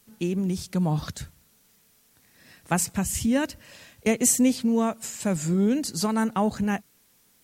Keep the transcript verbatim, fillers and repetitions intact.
eben nicht gemocht. Was passiert? Er ist nicht nur verwöhnt, sondern auch naiv.